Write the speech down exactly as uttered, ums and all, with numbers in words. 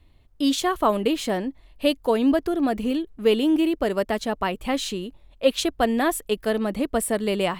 Isha foundation हे कोइंबतूरमधील वेलींगिरी पर्वताच्या पायथ्याशी एकशे पन्नास एकरमध्ये पसरलेले आहे.